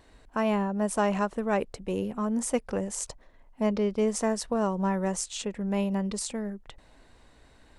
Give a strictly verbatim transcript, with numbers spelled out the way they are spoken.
I am, as I have the right to be, on the sick list, and it is as well my rest should remain undisturbed.